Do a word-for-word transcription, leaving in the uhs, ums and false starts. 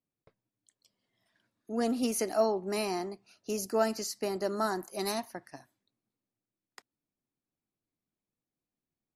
When he's an old man, he's going to spend a month in Africa.